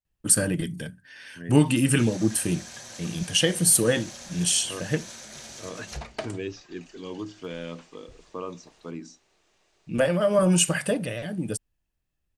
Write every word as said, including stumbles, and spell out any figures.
سهل جدا. برج ماشي. ايفل موجود فين؟ يعني انت شايف السؤال مش اه فاهم. اه ماشي، يبقى موجود في في فرنسا، في باريس. ما ما- ما- مش محتاجة يعني ده.